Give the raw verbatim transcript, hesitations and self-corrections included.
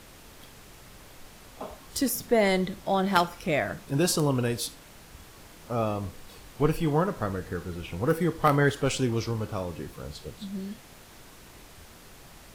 to spend on health care. And this eliminates, um, what if you weren't a primary care physician? What if your primary specialty was rheumatology, for instance? Mm-hmm.